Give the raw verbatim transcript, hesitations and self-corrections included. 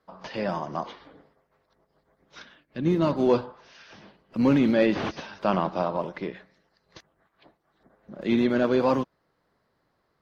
heana. Ja niin nagu mõni meist tänapäevalgi. Inimene võib aru